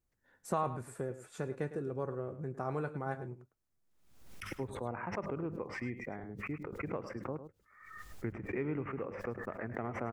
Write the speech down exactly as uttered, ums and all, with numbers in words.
صعب في في الشركات اللي بره من تعاملك معاهم؟ بص، هو على حسب طريقة التقسيط. يعني في في تقسيطات بتتقبل وفي تقسيطات لا. انت مثلا